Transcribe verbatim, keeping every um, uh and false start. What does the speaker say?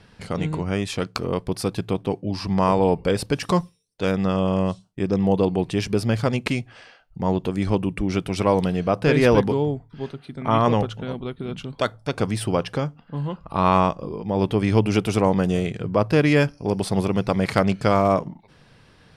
Mechaniku, mm. hej, však v podstate toto už malo PSPčko, ten uh, jeden model bol tiež bez mechaniky, malo to výhodu tu, že to žralo menej batérie, lebo... Go, bol taký ten áno, alebo také dačo. Tak, taká vysúvačka uh-huh. a malo to výhodu, že to žralo menej batérie, lebo samozrejme tá mechanika